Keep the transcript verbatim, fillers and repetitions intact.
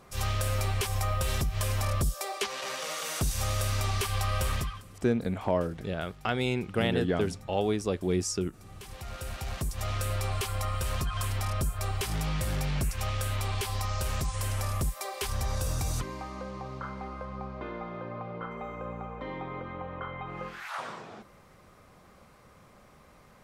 Thin and hard. Yeah, I mean, granted, there's always like ways to.